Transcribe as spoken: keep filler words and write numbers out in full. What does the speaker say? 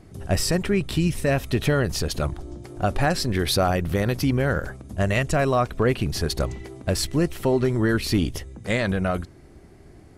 a Sentry key theft deterrent system, a passenger side vanity mirror, an anti-lock braking system, a split folding rear seat, and an auxiliary